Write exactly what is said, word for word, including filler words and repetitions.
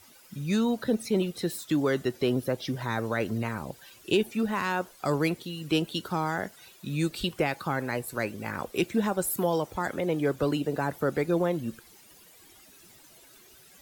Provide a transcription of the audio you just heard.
you continue to steward the things that you have right now. If you have a rinky-dinky car, you keep that car nice right now. If you have a small apartment and you're believing God for a bigger one, you